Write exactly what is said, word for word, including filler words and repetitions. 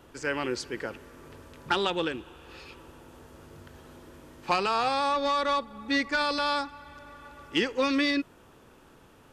মাননীয় স্পিকার, আল্লাহ বলেন ফালা ওয়া রাব্বিকা লা ইউমিন